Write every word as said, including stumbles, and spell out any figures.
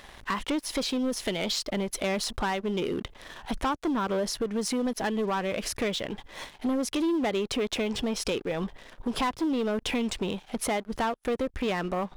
After its fishing was finished and its air supply renewed, I thought the Nautilus would resume its underwater excursion, and I was getting ready to return to my stateroom when Captain Nemo turned to me and said without further preamble,